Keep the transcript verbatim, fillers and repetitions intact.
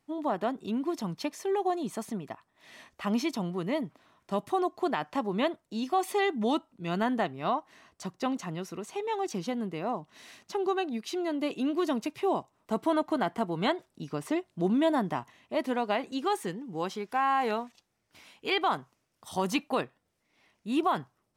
홍보하던 인구정책 슬로건이 있었습니다. 당시 정부는 덮어놓고 나타보면 이것을 못 면한다며 적정 자녀수로 세 명을 제시했는데요. 천구백육십 년대 인구정책 표어 덮어놓고 나타보면 이것을 못 면한다에 들어갈 이것은 무엇일까요? 일 번 거짓골, 이 번